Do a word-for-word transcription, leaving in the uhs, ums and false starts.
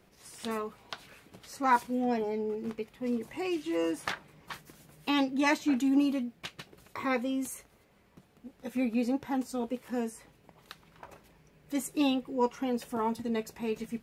So slap one in between your pages. And yes, you do need to have these if you're using pencil, because this ink will transfer onto the next page if you